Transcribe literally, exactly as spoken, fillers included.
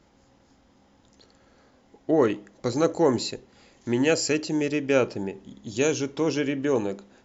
ой познакомься меня с этими ребятами я же тоже ребенок